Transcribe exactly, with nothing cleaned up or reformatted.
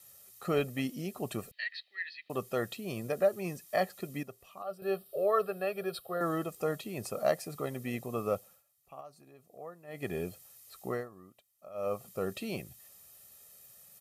could be equal to, if x squared is equal to thirteen, that, that means x could be the positive or the negative square root of thirteen. So x is going to be equal to the positive or negative square root of thirteen.